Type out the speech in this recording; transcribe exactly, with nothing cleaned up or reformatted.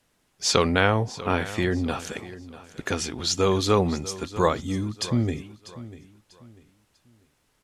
So now so I now, fear so nothing, I fear nothing, because it was those omens that brought you to me.